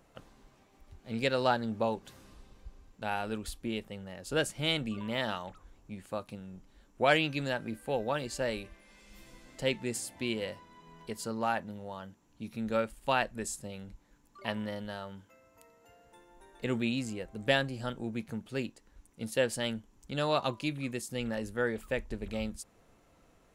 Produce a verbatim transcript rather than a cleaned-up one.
And you get a lightning bolt, uh, little spear thing there. So that's handy now. You fucking... Why didn't you give me that before? Why don't you say, take this spear, it's a lightning one. You can go fight this thing, and then um, it'll be easier. The bounty hunt will be complete. Instead of saying, you know what, I'll give you this thing that is very effective against